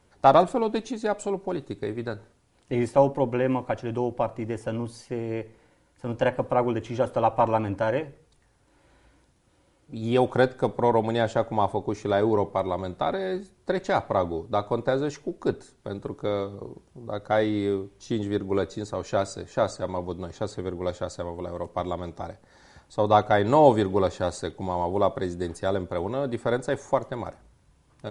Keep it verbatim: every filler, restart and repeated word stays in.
Dar altfel o decizie absolut politică, evident. Exista o problemă ca cele două partide să nu, se, să nu treacă pragul de cinci la sută la parlamentare? Eu cred că Pro-România, așa cum a făcut și la europarlamentare, trecea pragul, dar contează și cu cât. Pentru că dacă ai cinci virgulă cinci sau șase, șase am avut noi, șase virgulă șase am avut la europarlamentare, sau dacă ai nouă virgulă șase, cum am avut la prezidențiale împreună, diferența e foarte mare.